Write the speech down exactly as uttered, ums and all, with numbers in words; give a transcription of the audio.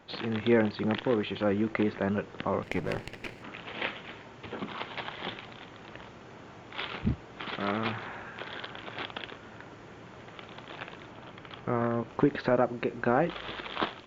in here in Singapore, which is a U K standard power cable. Uh, uh, quick setup guide.